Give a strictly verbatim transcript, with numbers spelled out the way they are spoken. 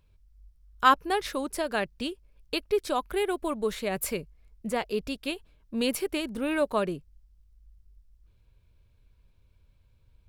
আপনার শৌচাগারটি একটি চক্রের ওপর বসে আছে, যা এটিকে মেঝেতে দৃঢ় করে।